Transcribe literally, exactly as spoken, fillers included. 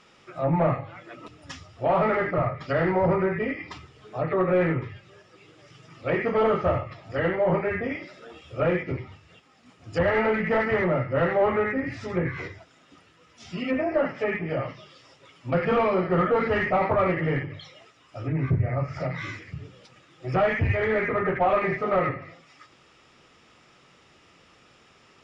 అమ్మ Vahanamitra Jaganmohan Reddy, auto driver, Rythu Bharosa Jaganmohan Reddy రైతు, జగన్ విద్యార్థి ఉన్నారు జగన్మోహన్ రెడ్డి స్టూడెంట్. ఈ విధంగా స్ట్రైట్ గా మధ్యలో రెండో చేయి కాపడానికి లేదు. అవినీతి నిజాయితీ కలిగినటువంటి పాలన ఇస్తున్నాడు.